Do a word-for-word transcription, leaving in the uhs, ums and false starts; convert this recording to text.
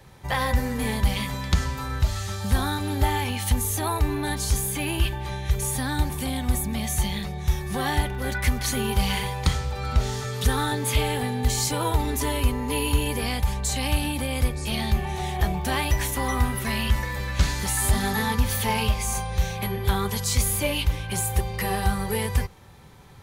By the minute, long life and so much to see. Something was missing, what would complete it? Blonde hair and the shoulder you needed. Traded it in, a bike for a ring. The sun on your face, and all that you see is the girl with the